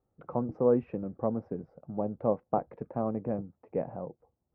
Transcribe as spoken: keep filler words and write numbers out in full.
consolation and promises, and went off back to town again to get help.